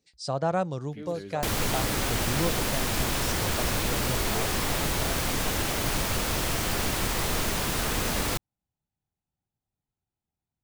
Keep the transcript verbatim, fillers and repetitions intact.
Saudara merupakan petani kedua ikan emas selepas Tiongkok.